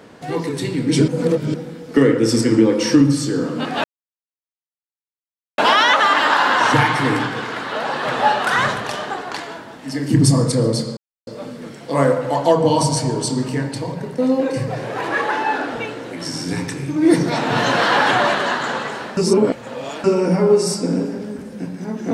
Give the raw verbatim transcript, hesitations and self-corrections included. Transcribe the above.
No, continue. Great, this is going to be like truth serum. Exactly. He's going to keep us on our toes. All right, our, our boss is here, so we can't talk about... Exactly. uh, how was... Uh,